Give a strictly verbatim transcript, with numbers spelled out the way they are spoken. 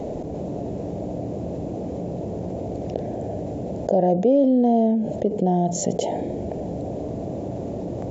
Корабельная, пятнадцать.